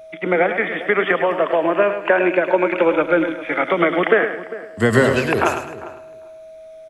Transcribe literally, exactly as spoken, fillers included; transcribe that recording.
Η μεγαλύτερη συσπήρωση από όλα τα κόμματα, πιάνει και ακόμα και το ογδόντα πέντε τοις εκατό. Με ακούτε? Βεβαίως.